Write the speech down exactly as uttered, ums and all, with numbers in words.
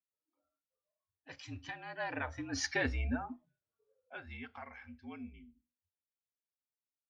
Akken kan ara rreɣ timaskadin-a ad iyi-qerḥent wallen-iw.